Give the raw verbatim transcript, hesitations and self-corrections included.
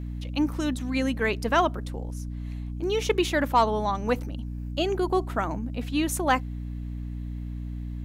includes really great developer tools, and you should be sure to follow along with me. In Google Chrome, if you select